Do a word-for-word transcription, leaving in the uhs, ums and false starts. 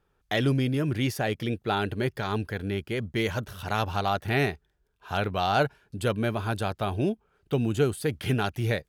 Aluminium ری cycling plant میں کام کرنے کے بے حد خراب حالات ہیں۔ ہر بار جب میں وہاں جاتا ہوں تو مجھے اس سے گھن آتی ہے۔